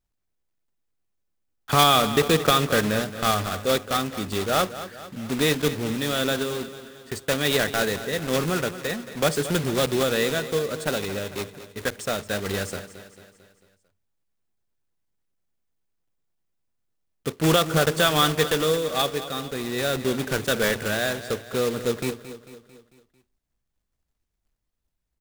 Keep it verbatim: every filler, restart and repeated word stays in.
हाँ देखो, एक काम करना है, हाँ हाँ, तो एक काम कीजिएगा आप, ये जो घूमने वाला जो सिस्टम है ये हटा देते हैं, नॉर्मल रखते हैं, बस इसमें धुआं धुआं रहेगा तो अच्छा लगेगा, एक इफेक्ट सा आता है बढ़िया सा। तो पूरा खर्चा मान के चलो, आप एक काम करिएगा, जो भी खर्चा बैठ रहा है सबको मतलब कि